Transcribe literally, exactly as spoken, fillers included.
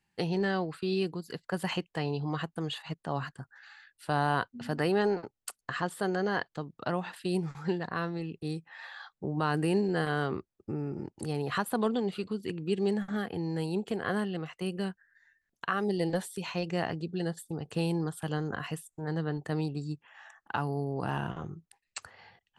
هنا وفي جزء في كذا حتة، يعني هما حتى مش في حتة واحدة. ف... فدايما حاسة ان انا طب اروح فين ولا اعمل ايه. وبعدين آم، م، يعني حاسة برضو ان في جزء كبير منها ان يمكن انا اللي محتاجة اعمل لنفسي حاجة، اجيب لنفسي مكان مثلا احس ان انا بنتمي ليه، او